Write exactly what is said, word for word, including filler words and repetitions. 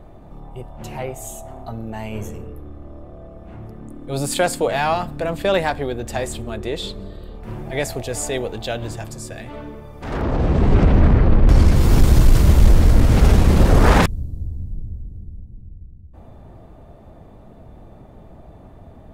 It tastes amazing. It was a stressful hour, but I'm fairly happy with the taste of my dish. I guess we'll just see what the judges have to say.